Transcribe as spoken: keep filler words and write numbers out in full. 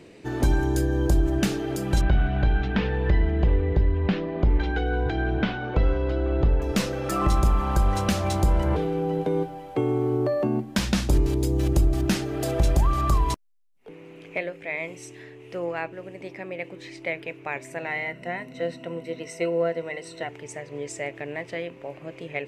Hello friends, तो आप लोगों ने देखा मेरा कुछ इस टाइप के पार्सल आया था, जस्ट मुझे रिसीव हुआ तो मैंने सोचा आपके साथ मुझे शेयर करना चाहिए। बहुत ही हेल्प